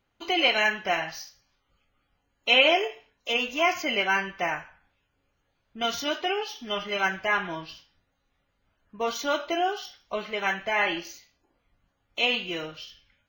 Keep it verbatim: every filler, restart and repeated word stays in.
Tú te levantas. Él, ella se levanta. Nosotros nos levantamos. Vosotros os levantáis. Ellos,